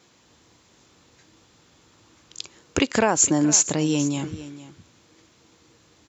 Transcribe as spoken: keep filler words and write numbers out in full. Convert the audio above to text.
прекрасное настроение